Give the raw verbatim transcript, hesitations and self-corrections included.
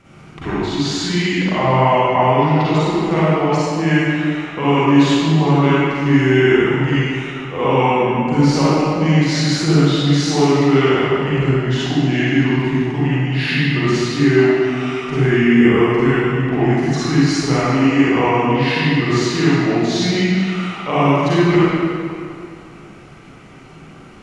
procesy a, a oni častokrát vlastně uh, neskúmané tie ten samotný systém v zmysle, že ten výskum nejde do tých nižších vrstiev tej, tej politickej strany nižších vrstiev moci, kde